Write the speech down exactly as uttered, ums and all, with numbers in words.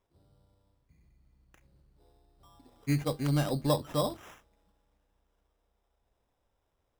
You drop your metal blocks off?